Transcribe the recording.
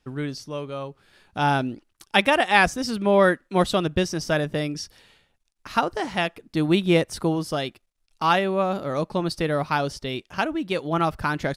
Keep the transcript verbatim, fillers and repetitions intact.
the Rudis logo. Um, I got to ask, this is more more so on the business side of things. How the heck do we get schools like Iowa or Oklahoma State or Ohio State? How do we get one-off contracts